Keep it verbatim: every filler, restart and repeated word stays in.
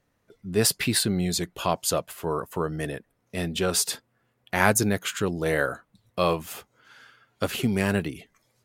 this piece of music pops up for, for a minute and just adds an extra layer of, of humanity